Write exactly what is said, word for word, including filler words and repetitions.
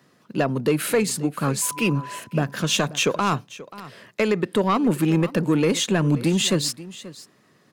לעמודי פייסבוק העוסקים בהכחשת שואה. אלה בתורם מובילים את הגולש לעמודים של